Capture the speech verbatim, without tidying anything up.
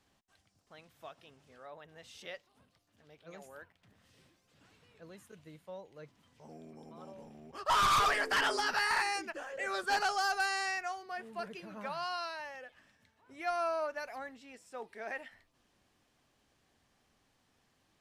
playing fucking hero in this shit and making least, it work. At least the default, like... Oh, oh, he was at eleven! He was at eleven! Oh my oh fucking my god. god! Yo, that R N G is so good.